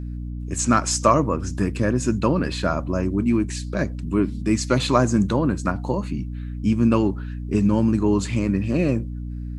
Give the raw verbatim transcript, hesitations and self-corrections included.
It's not Starbucks, dickhead. It's a donut shop. Like, what do you expect? We're, they specialize in donuts, not coffee. Even though it normally goes hand in hand,